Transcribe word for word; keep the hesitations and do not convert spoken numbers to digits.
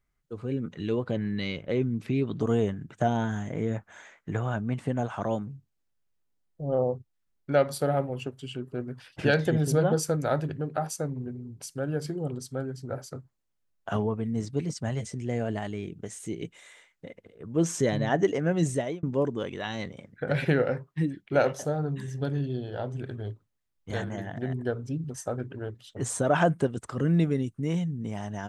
فيلم اللي هو كان قايم فيه بدورين بتاع ايه، اللي هو مين فينا الحرامي. اه لا بصراحة ما شفتش الفيلم. يعني انت شفتش الفيلم بالنسبة لك ده؟ مثلا عادل امام احسن من اسماعيل ياسين ولا اسماعيل ياسين احسن؟ هو بالنسبه لي اسماعيل ياسين لا يعلى عليه، بس بص يعني مم. عادل امام الزعيم برضه يا جدعان، يعني انت ايوه. فاهم. لا بصراحة أنا بالنسبة لي عادل امام. يعني يعني الاتنين جامدين بس عادل امام بصراحة. الصراحه انت بتقارني بين اتنين يعني